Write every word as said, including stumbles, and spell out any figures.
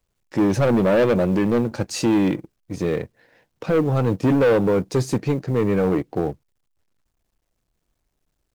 그 사람이 마약을 만들면 같이 이제 팔고 하는 딜러 뭐 제시 핑크맨이라고 있고